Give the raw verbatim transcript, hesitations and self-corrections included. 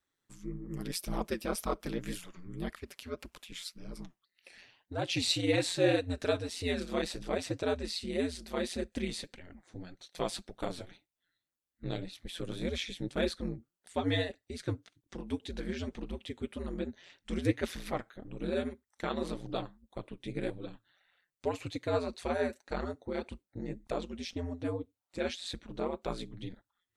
нали, стената и тя става телевизор. Някакви такива тъпоти ще се да я знам. Значи си ес е, не трябва да е си ес двайсет двайсет, трябва да е си ес двайсет трийсет, примерно, в момента. Това са показали. Нали, смисъл, разбираш ли? Това искам, това ми е, искам продукти, да виждам продукти, които на мен, дори да е кафефарка, дори да е кана за вода, когато ти грее вода. Просто ти каза, това е кана, която не е тази годишния модел и тя ще се продава тази година.